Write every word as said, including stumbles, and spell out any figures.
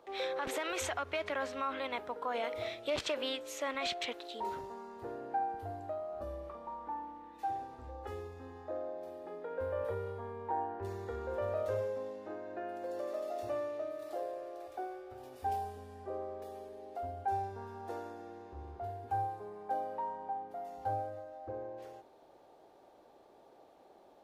A v zemi se opět rozmohly nepokoje, ještě více než předtím.